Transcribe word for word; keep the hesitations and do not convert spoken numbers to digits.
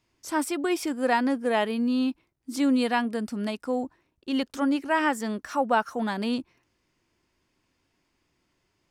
सासे बैसोगोरा नोगोरारिनि जिउनि रां दोनथुमनायखौ इलेक्ट्रनिक राहाजों खावबा खावनानै